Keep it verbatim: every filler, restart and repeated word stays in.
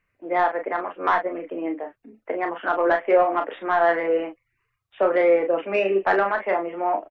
ya retiramos más de mil quinientas. Teníamos una población aproximada de sobre dos mil palomas y ahora mismo